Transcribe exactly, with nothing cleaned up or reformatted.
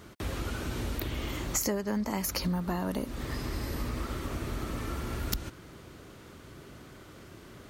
So don't ask him about it.